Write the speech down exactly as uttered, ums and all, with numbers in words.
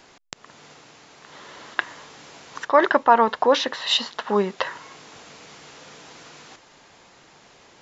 сколько пород кошек существует